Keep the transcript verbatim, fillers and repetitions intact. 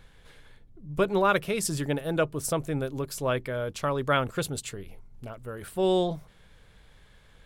But in a lot of cases, you're going to end up with something that looks like a Charlie Brown Christmas tree. Not very full,